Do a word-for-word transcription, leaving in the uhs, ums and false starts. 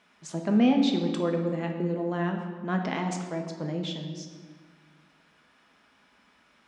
"Just like a man," she retorted with a happy little laugh, not to ask for explanations.